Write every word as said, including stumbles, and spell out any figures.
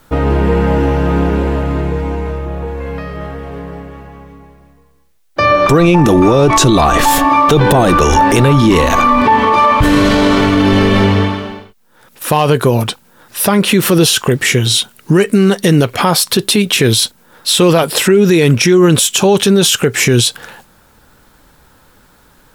Bringing the Word to life, the Bible in a year. Father God, thank you for the Scriptures, written in the past to teach us, so that through the endurance taught in the Scriptures,